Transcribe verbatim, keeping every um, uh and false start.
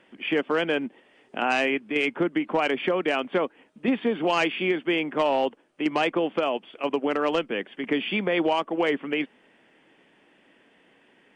Schifrin, and uh, it, it could be quite a showdown. So this is why she is being called the Michael Phelps of the Winter Olympics, because she may walk away from these